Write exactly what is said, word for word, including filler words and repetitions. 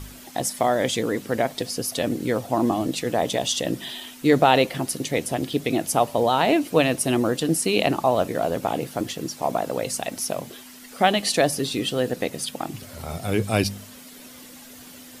as far as your reproductive system, your hormones, your digestion. Your body concentrates on keeping itself alive when it's an emergency, and all of your other body functions fall by the wayside. So chronic stress is usually the biggest one. Uh, I, I